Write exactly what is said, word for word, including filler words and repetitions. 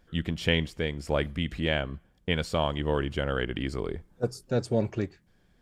you can change things like B P M in a song you've already generated easily. That's that's one click.